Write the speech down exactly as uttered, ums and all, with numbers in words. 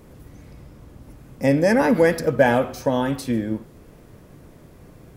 And then I went about trying to